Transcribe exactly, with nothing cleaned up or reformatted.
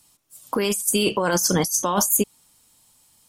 Questi ora sono esposti